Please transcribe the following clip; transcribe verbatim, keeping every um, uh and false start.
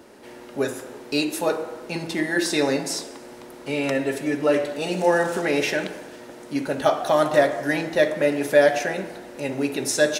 with eight foot interior ceilings. And if you'd like any more information, you can contact Green Tech Manufacturing and we can set